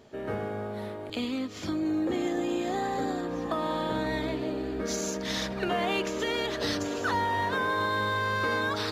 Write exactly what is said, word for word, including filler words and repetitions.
If a familiar voice makes it